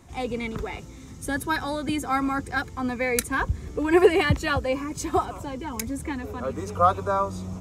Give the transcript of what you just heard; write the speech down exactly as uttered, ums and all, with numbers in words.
egg in any way. So that's why all of these are marked up on the very top, but whenever they hatch out, they hatch out upside down, which is kind of funny. Are these crocodiles?